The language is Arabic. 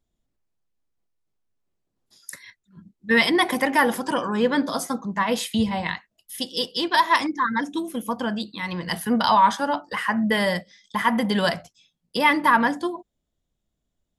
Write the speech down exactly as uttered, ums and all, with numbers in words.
بما انك هترجع لفترة قريبة انت اصلا كنت عايش فيها، يعني في ايه, إيه بقى انت عملته في الفترة دي؟ يعني من ألفين بقى وعشرة لحد لحد دلوقتي، ايه انت عملته؟